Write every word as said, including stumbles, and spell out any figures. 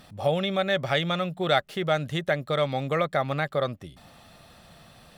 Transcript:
ଭଉଣୀମାନେ ଭାଇମାନଙ୍କୁ ରାକ୍ଷୀ ବାନ୍ଧି ତାଙ୍କର ମଙ୍ଗଳ କାମନା କରନ୍ତି ।